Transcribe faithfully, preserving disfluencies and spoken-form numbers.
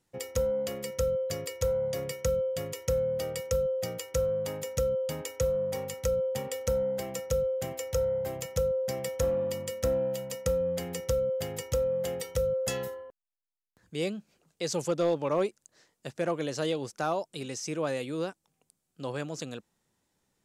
Bien, eso fue todo por hoy. Espero que les haya gustado y les sirva de ayuda. Nos vemos en el